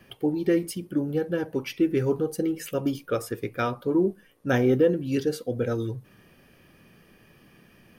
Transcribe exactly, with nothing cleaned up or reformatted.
odpovídající průměrné počty vyhodnocených slabých klasifikátorů na jeden výřez obrazu.